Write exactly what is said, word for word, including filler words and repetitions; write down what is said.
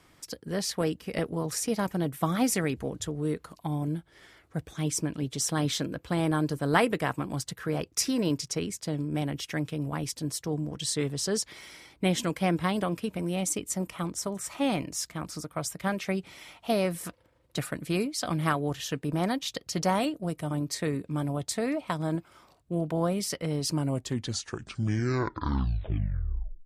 This week it will set up an advisory board to work on replacement legislation. The plan under the Labour government was to create ten entities to manage drinking waste and stormwater services. National campaigned on keeping the assets in councils' hands. Councils across the country have different views on how water should be managed. Today we're going to Manawatu. Helen Warboys is Manawatu District Mayor.